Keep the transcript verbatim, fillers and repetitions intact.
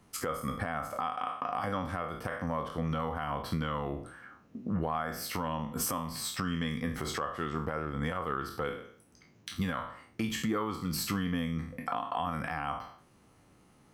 discussed in the past, I, I don't have the technological know-how to know why strum, some streaming infrastructures are better than the others, but, you know, H B O has been streaming on an app